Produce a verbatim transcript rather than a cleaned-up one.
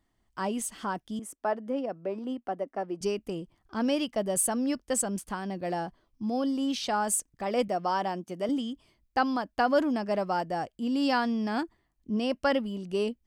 ice ಹಾಕಿ ಸ್ಪರ್ಧೆಯ ಬೆಳ್ಳಿ ಪದಕ ವಿಜೇತೆ ಅಮೆರಿಕದ ಸಂಯುಕ್ತ ಸಂಸ್ಥಾನಗಳ ಮೋಲ್ಲಿ ಶಾಸ್ ಕಳೆದ ವಾರಾಂತ್ಯದಲ್ಲಿ ತಮ್ಮ ತವರು ನಗರವಾದ ಇಲಿನಾಯ್‌ನ ನೇಪರ್ವಿಲ್‌ಗೆ